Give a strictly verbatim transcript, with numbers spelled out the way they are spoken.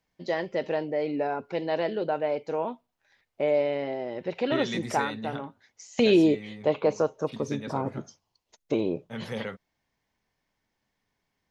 gente prende il pennarello da vetro, ehm, perché loro E si le disegna. incantano. Eh Sì, sì, perché so' ci troppo disegna sopra. simpatici. Sì. È vero.